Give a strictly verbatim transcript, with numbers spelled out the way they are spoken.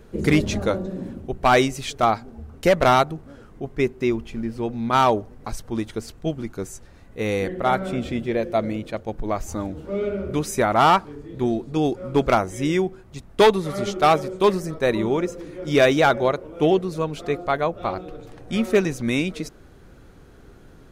Crítica. O país está quebrado, o P T utilizou mal as políticas públicas é, para atingir diretamente a população do Ceará, do, do, do Brasil, de todos os estados, de todos os interiores, e aí agora todos vamos ter que pagar o pato. Infelizmente...